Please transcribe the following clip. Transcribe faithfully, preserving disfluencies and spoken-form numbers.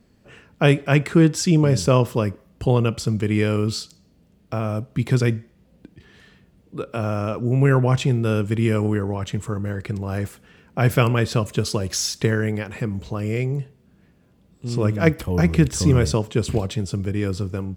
I I could see myself like pulling up some videos uh, because I uh, when we were watching the video we were watching for American Life, I found myself just like staring at him playing. So like I totally, I could totally. see myself just watching some videos of them